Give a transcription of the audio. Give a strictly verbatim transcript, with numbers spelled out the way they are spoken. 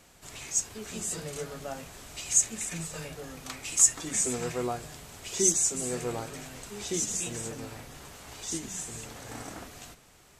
Peace, peace in the river light. Peace, peace in the river light. Peace in the river light. Peace in the river light. Peace in the river light. Peace in the river light.